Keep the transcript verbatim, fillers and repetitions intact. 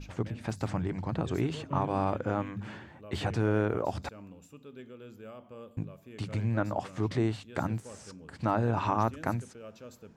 wirklich fest davon leben konnte, also ich, aber ähm, ich hatte auch, die gingen dann auch wirklich ganz knallhart, ganz